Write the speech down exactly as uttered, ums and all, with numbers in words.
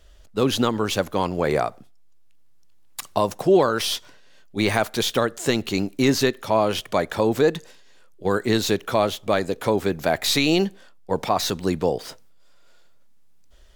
those numbers have gone way up. Of course, we have to start thinking, is it caused by COVID, or is it caused by the COVID vaccine, or possibly both?